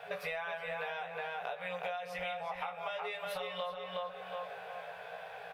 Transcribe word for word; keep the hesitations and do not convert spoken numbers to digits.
أبي القاسم محمد صلى الله